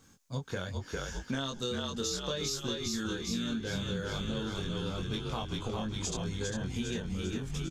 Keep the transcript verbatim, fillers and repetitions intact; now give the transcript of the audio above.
Okay. Okay. Now the now the, the space that you're in down there, I know that uh, Big Papa Corn used to be there, and he had moved.